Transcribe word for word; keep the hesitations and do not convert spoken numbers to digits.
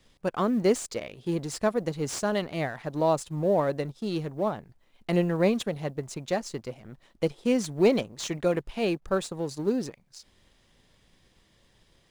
But on this day he had discovered that his son and heir had lost more than he had won, and an arrangement had been suggested to him that his winnings should go to pay Percival's losings.